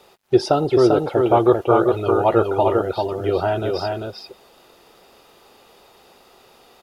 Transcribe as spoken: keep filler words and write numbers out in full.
His sons were the cartographer and the watercolorist Johannes